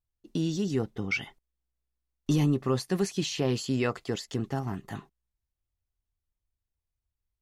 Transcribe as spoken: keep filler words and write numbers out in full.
И ее тоже. Я не просто восхищаюсь ее актерским талантом.